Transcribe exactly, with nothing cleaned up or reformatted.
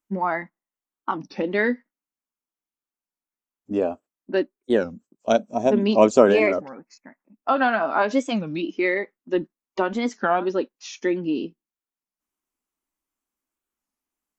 more um tender. Yeah. The yeah. I, I haven't. Oh, I'm sorry to interrupt. More like stringy. Oh no no! I was just saying the meat here. The Dungeness Kebab is like stringy.